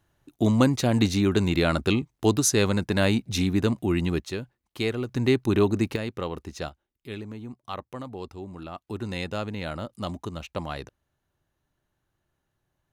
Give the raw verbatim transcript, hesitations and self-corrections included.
ഉമ്മൻചാണ്ടിജിയുടെ നിര്യാണത്തിൽ പൊതുസേവനത്തിനായി ജീവിതം ഉഴിഞ്ഞുവച്ച് കേരളത്തിന്റെ പുരോഗതിക്കായി പ്രവർത്തിച്ച എളിമയും അർപ്പണബോധവുമുള്ള ഒരു നേതാവിനെയാണ് നമുക്ക് നഷ്ടമായത്.